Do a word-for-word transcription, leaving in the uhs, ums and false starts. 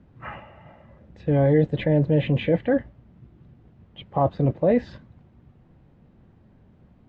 So here's the transmission shifter, which pops into place.